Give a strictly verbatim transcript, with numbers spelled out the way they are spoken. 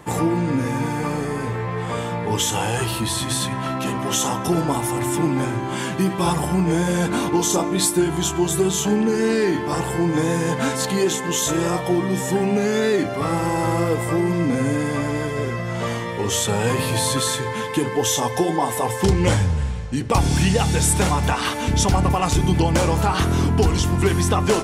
Χούνε όσα έχεις ζήσει και πως ακόμα θα έρθουνε. Υπάρχουνε όσα πιστεύεις πως δεν ζουνε. Υπάρχουνε σκιές που σε ακολουθούνε. Υπάρχουνε όσα έχεις ζήσει και πως ακόμα θα έρθουνε. Υπάρχουν χιλιάδες θέματα, σώματα που αναζητούν τον έρωτα. Πόλεις που βλέπεις τα δυο